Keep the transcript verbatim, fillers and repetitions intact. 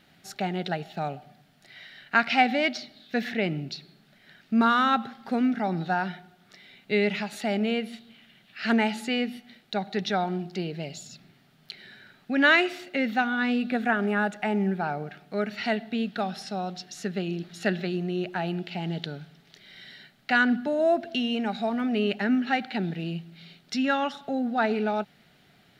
genedlaethol. Ac hefyd fy ffrind, mab Cwm Rhondda, yr hasenydd, hanesydd Doctor John Davies. Wnaeth y ddau gyfraniad enfawr wrth helpu gosod sylfaeni ein cenedl. Gan bob un ohonom ni ym Mhlaid Cymru, diolch o waelod